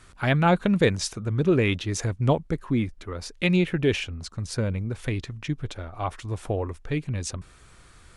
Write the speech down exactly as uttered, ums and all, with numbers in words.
I am now convinced that the Middle Ages have not bequeathed to us any traditions concerning the fate of Jupiter after the fall of paganism.